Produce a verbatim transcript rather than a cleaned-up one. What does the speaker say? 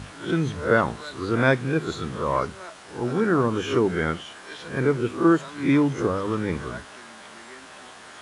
Since Bounce is a magnificent dog, a winner on the show bench, and of the first field trial in England.